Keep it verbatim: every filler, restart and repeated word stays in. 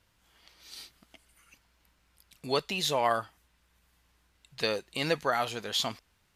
What these are, the in the browser there's something